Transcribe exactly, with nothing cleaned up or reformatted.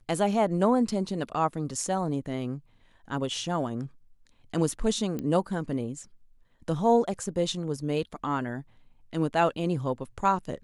As I had no intention of offering to sell anything, I was showing and was pushing no companies. The whole exhibition was made for honor and without any hope of profit.